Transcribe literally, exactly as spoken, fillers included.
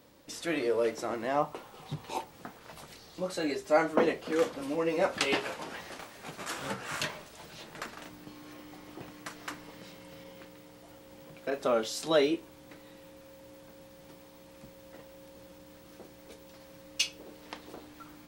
Studio lights on now. Looks like it's time for me to cue up the morning update. That's our slate.